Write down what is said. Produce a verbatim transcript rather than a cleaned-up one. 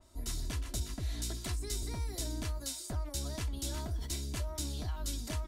But this is it, another song will wake me up. Tell me I'll be done.